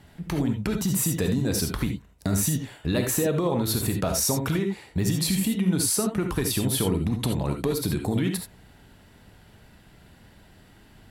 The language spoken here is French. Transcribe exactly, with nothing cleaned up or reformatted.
pour une petite citadine à ce prix. Ainsi, l'accès à bord ne se fait pas sans clé, mais il suffit d'une simple pression sur le bouton dans le poste de conduite